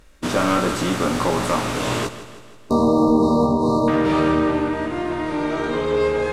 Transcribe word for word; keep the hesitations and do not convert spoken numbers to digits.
一下它的基本构造。